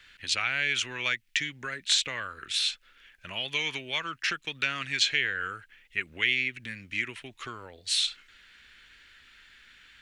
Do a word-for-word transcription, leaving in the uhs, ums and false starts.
His eyes were like two bright stars, and although the water trickled down his hair, it waved in beautiful curls.